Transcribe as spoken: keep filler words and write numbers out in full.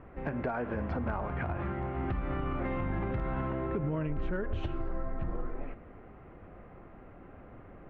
and dive into Malachi. Good morning, church.